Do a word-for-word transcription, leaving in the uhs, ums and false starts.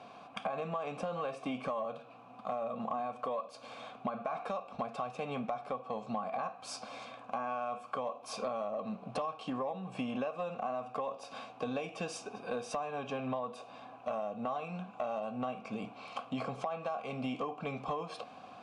And in my internal S D card, um, I have got my backup, my titanium backup of my apps. I've got um, Darky ROM V eleven, and I've got the latest uh, CyanogenMod uh, nine uh, nightly. You can find that in the opening post.